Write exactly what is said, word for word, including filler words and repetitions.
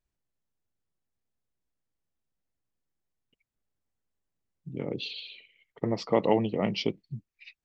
Ja, ich kann das gerade auch nicht einschätzen.